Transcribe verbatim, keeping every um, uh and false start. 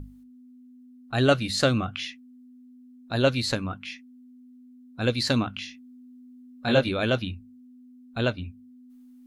I love you so much. I love you so much. I love you so much. I love you, I love you. I love you.